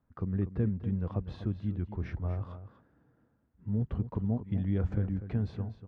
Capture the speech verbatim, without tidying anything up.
comme les thèmes d'une rhapsodie de cauchemar, montre comment il lui a fallu quinze ans